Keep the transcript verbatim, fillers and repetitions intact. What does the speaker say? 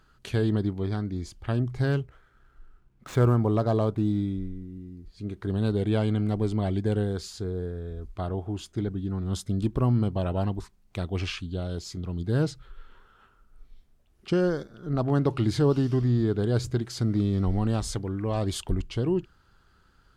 και με τη βοήθεια της Primetel. Ξέρουμε πολλά καλά ότι η συγκεκριμένη εταιρεία είναι μια από τις μεγαλύτερες ε, παρόχους τηλεπικοινωνιών στην Κύπρο με παραπάνω από διακόσιες χιλιάδες συνδρομητές. Και να πούμε το κλισέ ότι η εταιρεία στήριξε την Ομόνοια σε πολλά δύσκολους καιρούς.